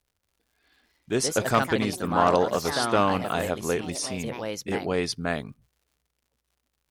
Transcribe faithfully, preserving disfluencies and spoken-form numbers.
This accompanies the model of a stone I have lately seen. It weighs meng.